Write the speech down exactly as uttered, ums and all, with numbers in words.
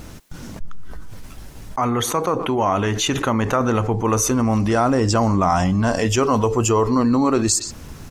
Allo stato attuale circa metà della popolazione mondiale è già online e giorno dopo giorno il numero di